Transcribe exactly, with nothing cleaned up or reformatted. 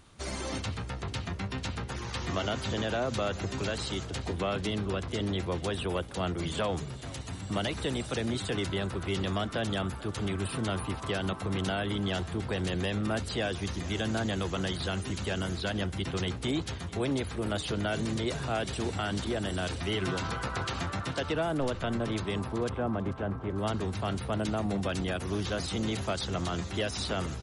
Manatrika mba tokola sy tokovavy ny lohatenin'ny vaovao izao atoandro izao. Manaikitra ny praministra lehibe an-gouvernemanta ny amin'ny tokony irosona ny fifidiana kominaly ny antoko M M M tsy azo itivirana ny anaovana izany fifidianana izany amin'ny taona ity, hoy ny Front National ny Hajo Andriana Enarvelo. Tanterahana ao Antananarivo renivohitra mandritra ny telo andro mifanifanana momba ny aroloza sy ny fahasalaman'ny mpiasa.